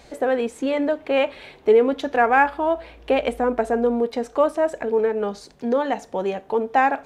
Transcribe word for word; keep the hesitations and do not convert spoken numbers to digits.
Estaba diciendo que tenía mucho trabajo, que estaban pasando muchas cosas, algunas nos, no las podía contar,